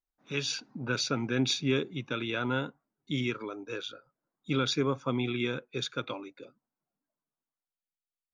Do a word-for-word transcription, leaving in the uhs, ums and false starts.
És d'ascendència italiana i irlandesa, i la seva família és catòlica.